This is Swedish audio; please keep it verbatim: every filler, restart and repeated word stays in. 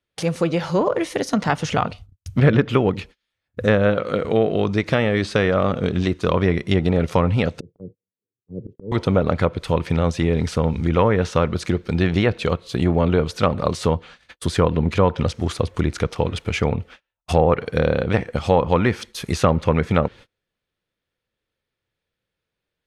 få gehör för ett sånt här förslag? Väldigt låg. Eh, och, och det kan jag ju säga lite av egen erfarenhet. Förslaget om mellankapitalfinansiering som vi la i S arbetsgruppen, det vet jag att Johan Löfstrand, alltså Socialdemokraternas bostadspolitiska talesperson, har, eh, har, har lyft i samtal med finans.